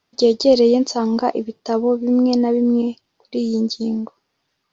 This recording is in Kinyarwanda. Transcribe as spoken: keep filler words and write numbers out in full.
ryegereye nsanga ibitabo bimwe na bimwe kuri iyi ngingo